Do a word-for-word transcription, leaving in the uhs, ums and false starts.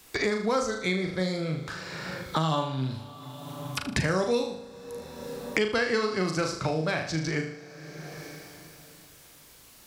It wasn't anything um, terrible, it, but it was, it was just a cold match. It, it,